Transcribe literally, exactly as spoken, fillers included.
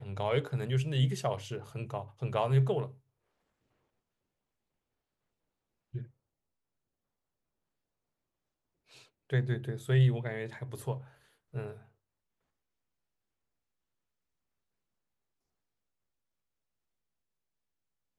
很高，有可能就是那一个小时很高很高，那就够了。对对对对，所以我感觉还不错。嗯，